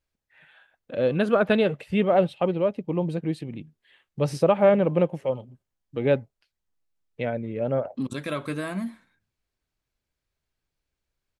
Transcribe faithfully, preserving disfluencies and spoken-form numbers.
آه، الناس بقى تانية كتير بقى صحابي دلوقتي كلهم بيذاكروا يو سي بي لي. بس الصراحه يعني ربنا يكون في عونهم بجد. يعني انا مذاكرة وكده يعني.